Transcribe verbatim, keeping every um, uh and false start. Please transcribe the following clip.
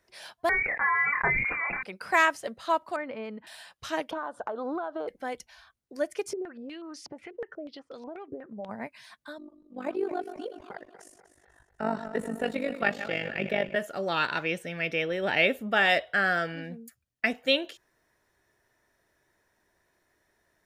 But and crafts and popcorn and podcasts, I love it. But let's get to know you specifically just a little bit more. Um, why do you love theme parks? Oh, this is such a good question. I get this a lot, obviously, in my daily life, but um, hmm I think